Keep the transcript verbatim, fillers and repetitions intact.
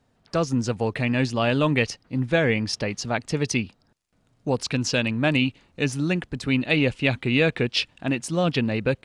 Dozens of volcanoes lie along it, in varying states of activity. What's concerning many is the link between Eyjafjallajökull and its larger neighbour